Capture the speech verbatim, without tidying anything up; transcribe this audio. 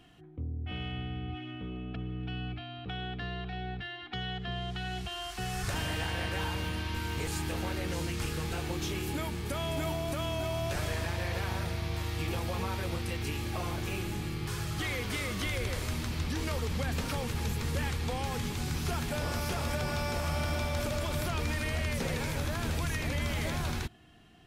It's the one and only Eagle Double G. Snoop Dogg. Snoop Dogg. Da, da, da, da, da. You know I'm mobbing with the D R E. Yeah, yeah, yeah. You know the West Coast is back for all you suckers. Suckers.